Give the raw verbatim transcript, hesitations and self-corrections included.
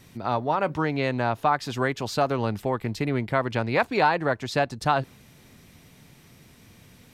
I uh, want to bring in uh, Fox's Rachel Sutherland for continuing coverage on the F B I director set to t-